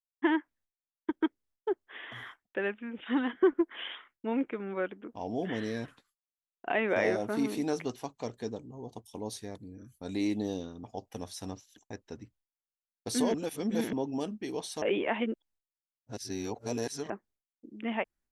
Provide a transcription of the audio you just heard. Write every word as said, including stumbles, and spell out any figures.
ثلاثين سنة. ممكن برضو. عموما يعني. ايوه ايوه ففي في فاهمة. ناس بتفكر كده، اللي هو طب خلاص يعني ليه ن- نحط نفسنا في الحتة دي. بس هو مهم. اللي في اللي في مهم. المجمل بيوصل حقيقة حقيقة. هذه يوكا لازم. دي حقيقة.